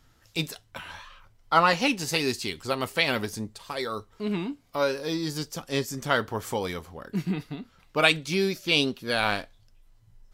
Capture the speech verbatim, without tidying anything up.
It's, and I hate to say this to you, because I'm a fan of his entire, mm-hmm. uh, his, his entire portfolio of work. But I do think that